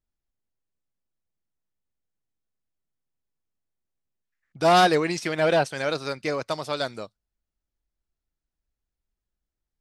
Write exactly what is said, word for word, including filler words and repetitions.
Dale, buenísimo, un abrazo, un abrazo Santiago, estamos hablando.